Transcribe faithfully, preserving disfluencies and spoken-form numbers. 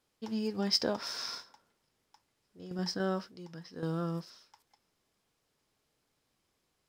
I need my stuff. Need my stuff. Need my stuff.